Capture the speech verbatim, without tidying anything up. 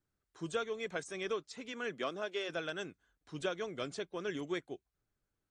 부작용이 발생해도 책임을 면하게 해달라는 부작용 면책권을 요구했고